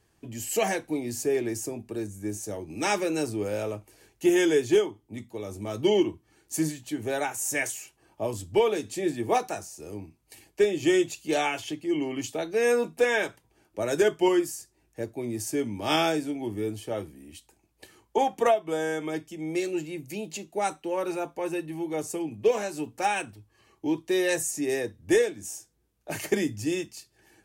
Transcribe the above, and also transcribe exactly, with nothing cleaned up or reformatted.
de só reconhecer a eleição presidencial na Venezuela, que reelegeu Nicolás Maduro, se se tiver acesso aos boletins de votação. Tem gente que acha que Lula está ganhando tempo para depois reconhecer mais um governo chavista. O problema é que menos de vinte e quatro horas após a divulgação do resultado, o T S E deles, acredite,